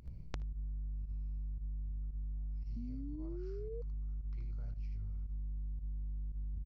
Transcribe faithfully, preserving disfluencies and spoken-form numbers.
Егоршик Пикачу.